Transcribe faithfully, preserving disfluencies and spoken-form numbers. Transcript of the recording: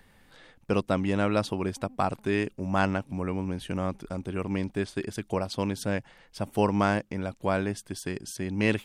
pero también habla sobre esta parte humana, como lo hemos mencionado anteriormente, ese, ese corazón, esa, esa forma en la cual este se, se emerge